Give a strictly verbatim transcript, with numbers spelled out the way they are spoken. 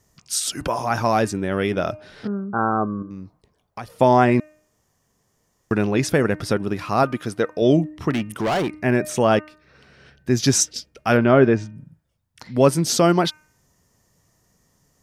super high highs in there either. Mm. Um, I find and least favorite episode really hard because they're all pretty great, and it's like there's just I don't know. There's wasn't so much